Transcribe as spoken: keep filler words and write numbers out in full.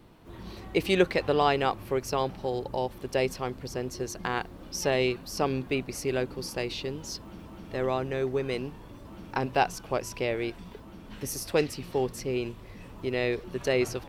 If you look at the lineup, for example, of the daytime presenters at, say, some B B C local stations, there are no women, and that's quite scary. This is twenty fourteen, you know, the days of